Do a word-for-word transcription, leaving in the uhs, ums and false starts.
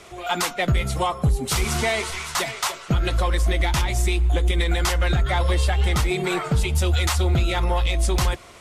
I make that bitch walk with some cheesecake. Yeah, I'm the coldest nigga I see. Looking in the mirror like I wish I can be me. She too into me, I'm more into money.